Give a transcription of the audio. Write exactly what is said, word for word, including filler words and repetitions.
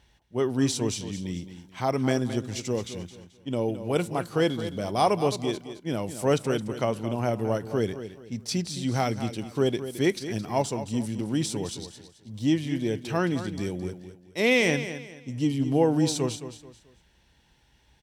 what resources you need, how to manage your construction. You know, what if my credit is bad? A lot of us get, you know, frustrated because we don't have the right credit. He teaches you how to get your credit fixed and also gives you the resources. He gives you the attorneys to deal with, and he gives you more resources.